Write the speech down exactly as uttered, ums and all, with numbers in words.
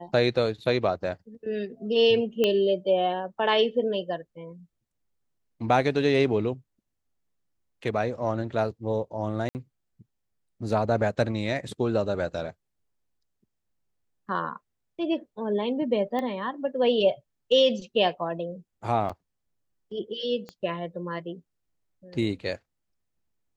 सही तो सही बात है। हम्म, गेम खेल लेते हैं, पढ़ाई फिर नहीं करते हैं। बाकी तुझे यही बोलूँ कि भाई ऑनलाइन क्लास वो ऑनलाइन ज़्यादा बेहतर नहीं है, स्कूल ज़्यादा बेहतर है। हाँ, देखिए ऑनलाइन भी बेहतर है यार, बट वही है, एज के अकॉर्डिंग, हाँ। कि एज क्या है तुम्हारी। हम्म। ठीक है।